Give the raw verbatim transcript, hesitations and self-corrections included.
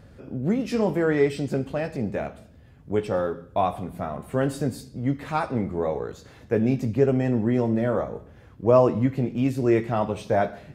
Regional variations in planting depth, which are often found. For instance, you cotton growers that need to get them in real narrow. Well, you can easily accomplish that